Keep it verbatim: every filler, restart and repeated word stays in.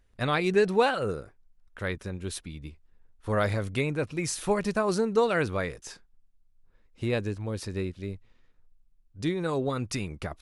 "And I did well," cried Andrew Speedy, "for I have gained at least forty thousand dollars by it." He added more sedately, "Do you know one thing, Captain?